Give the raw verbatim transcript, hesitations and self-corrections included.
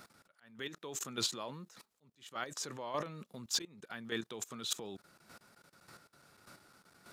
ein weltoffenes Land und die Schweizer waren und sind ein weltoffenes Volk.